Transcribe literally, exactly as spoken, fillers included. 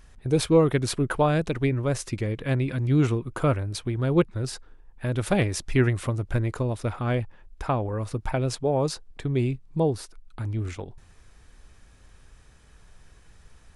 In this work it is required that we investigate any unusual occurrence we may witness, and a face peering from the pinnacle of the high tower of the palace was, to me, most unusual.